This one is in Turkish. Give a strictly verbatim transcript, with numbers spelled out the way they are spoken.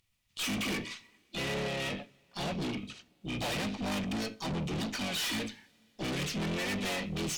Çünkü ee, abi dayak vardı ama buna karşı öğretmenlere de biz